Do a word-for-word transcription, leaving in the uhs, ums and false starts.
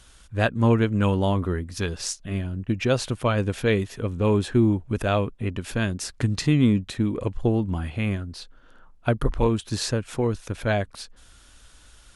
that motive no longer exists, and to justify the faith of those who, without a defense, continued to uphold my hands, I propose to set forth the facts